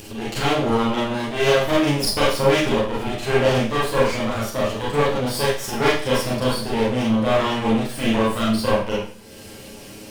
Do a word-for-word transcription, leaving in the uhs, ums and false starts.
Det kan gå, men det är i alla fall min favoritlopp, och vi krydar inte oss för sådana hästar. Så jag tror att nummer sex, Reckless, kan ta sig till ledning, och där har han vunnit fyra och fem starter.